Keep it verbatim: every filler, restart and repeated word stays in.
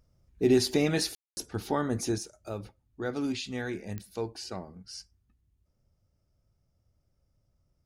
It is famous for its performances of revolutionary and folk songs.